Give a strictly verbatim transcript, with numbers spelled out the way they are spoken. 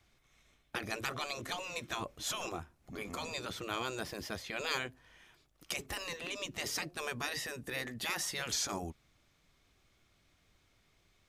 al cantar con Incógnito suma, porque Incógnito es una banda sensacional que está en el límite exacto, me parece, entre el jazz y el soul.